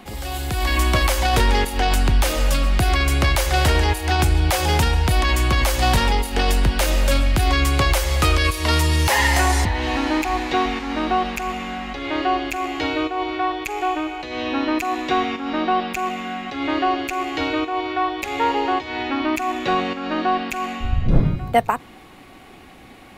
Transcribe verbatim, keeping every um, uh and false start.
Đẹp lắm.